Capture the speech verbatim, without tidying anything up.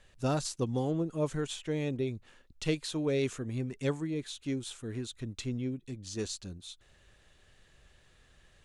Thus, the moment of her stranding takes away from him every excuse for his continued existence.